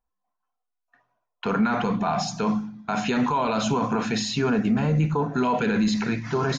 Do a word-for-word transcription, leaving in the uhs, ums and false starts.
Tornato a Vasto, affiancò alla sua professione di medico l'opera di scrittore